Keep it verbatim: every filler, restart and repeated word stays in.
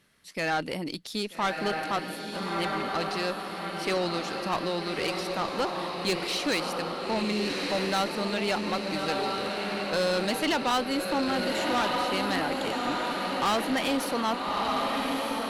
herhalde hani iki farklı tat, ne bileyim, acı şey olur, tatlı olur, ekşi tatlı yakışıyor işte. Bu kombin, kombinasyonları yapmak güzel oluyor. Ee, mesela bazı insanlarda şu var, bir şeyi merak ettim. Ağzına en son at,